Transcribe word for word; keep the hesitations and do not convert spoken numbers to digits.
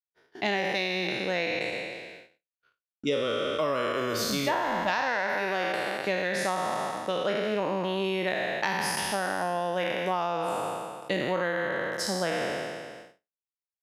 And I think, like... Yeah, but, alright, you... That's better if you, like, give yourself... But, like, you don't need external, like, love in order to, like...